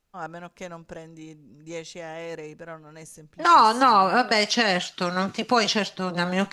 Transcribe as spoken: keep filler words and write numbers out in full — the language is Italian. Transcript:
No, a meno che non prendi dieci aerei, però non è No, semplicissimo. no, vabbè, certo, non ti puoi certo, a meno